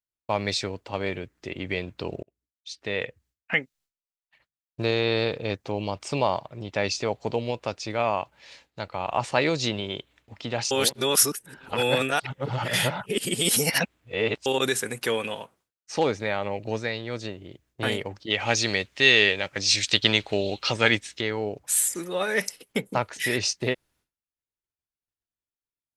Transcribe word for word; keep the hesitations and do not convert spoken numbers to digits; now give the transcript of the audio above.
晩飯を食べるってイベントをして、はい。で、えっと、まあ、妻に対しては子供たちが、なんか朝よじに起き出しどうし、て、どうす、もうな、いや、えーそうですよね、今日の。そうですね、あの、午前よじにはい。起き始めて、なんか自主的にこう、飾り付けをすごい。作成して、